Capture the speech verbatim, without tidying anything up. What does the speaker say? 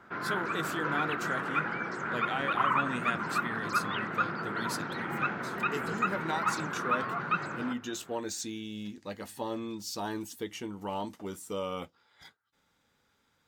So if you're not a Trekkie, like I, I've only had experience in the, the recent three films. If you have not seen Trek and you just want to see like a fun science fiction romp with uh,